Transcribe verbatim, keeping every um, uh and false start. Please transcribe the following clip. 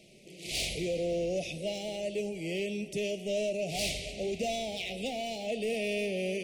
يروح غالي وينتظرها وداع غالي